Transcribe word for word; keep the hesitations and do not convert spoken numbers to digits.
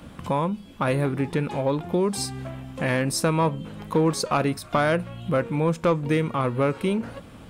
com. I have written all codes, and some of codes are expired but most of them are working.